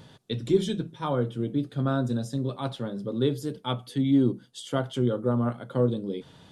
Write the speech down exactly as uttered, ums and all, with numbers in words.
It gives you the power to repeat commands in a single utterance, but leaves it up to you structure your grammar accordingly.